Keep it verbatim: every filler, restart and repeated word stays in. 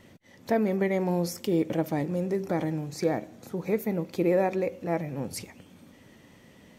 También veremos que Rafael Méndez va a renunciar. Su jefe no quiere darle la renuncia.